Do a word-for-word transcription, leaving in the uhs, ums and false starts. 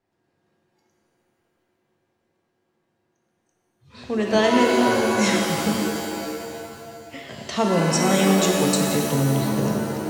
これ大変なんですよ多分さんじゅう、よんじゅうこついてると思うんですけど